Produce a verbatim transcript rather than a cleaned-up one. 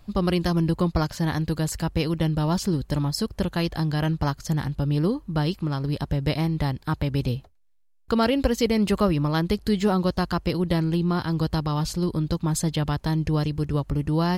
Pemerintah mendukung pelaksanaan tugas K P U dan Bawaslu termasuk terkait anggaran pelaksanaan pemilu baik melalui A P B N dan A P B D. Kemarin Presiden Jokowi melantik tujuh anggota K P U dan lima anggota Bawaslu untuk masa jabatan dua ribu dua puluh dua